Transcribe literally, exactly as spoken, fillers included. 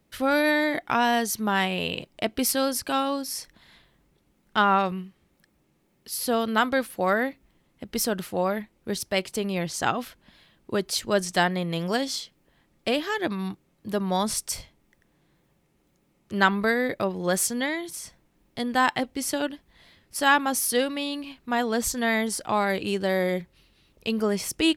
For as my episodes goes, um so number four, episode four, respecting yourself, which was done in English, it had a, the most number of listeners in that episode. So I'm assuming my listeners are either English speakers